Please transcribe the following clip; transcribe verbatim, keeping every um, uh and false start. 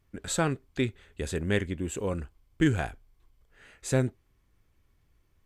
santti ja sen merkitys on pyhä.